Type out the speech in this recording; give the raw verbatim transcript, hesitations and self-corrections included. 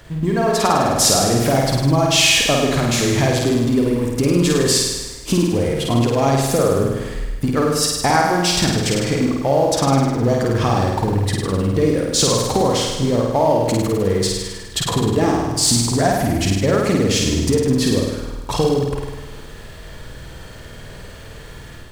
You know it's hot outside. In fact, much of the country has been dealing with dangerous heat waves. On July third, the Earth's average temperature hit an all-time record high according to early data. So, of course, we are all looking for ways to cool down, seek refuge in air conditioning, dip into a cold